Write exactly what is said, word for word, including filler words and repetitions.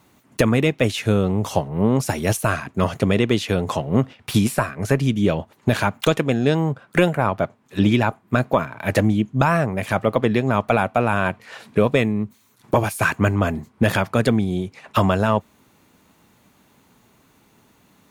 จะไม่ได้ไปเชิงของไสยศาสตร์เนาะจะไม่ได้ไปเชิงของผีสางซะทีเดียวนะครับก็จะเป็นเรื่องเรื่องราวแบบลี้ลับมากกว่าอาจจะมีบ้างนะครับแล้วก็เป็นเรื่องราวประหลาดๆหรือว่าเป็นประวัติศาสตร์มันๆนะครับก็จะมีเอามาเล่า